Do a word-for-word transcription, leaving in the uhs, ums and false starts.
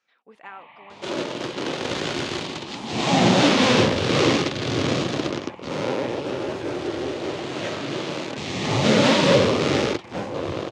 without going